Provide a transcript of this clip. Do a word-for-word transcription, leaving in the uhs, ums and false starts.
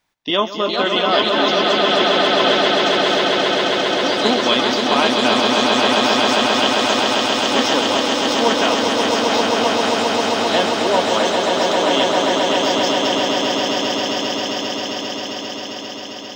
The Alpha thirty-nine. Full weight is five thousand nine hundred sixty. Neutral weight is four thousand four hundred sixty. And warp weight is three hundred sixty.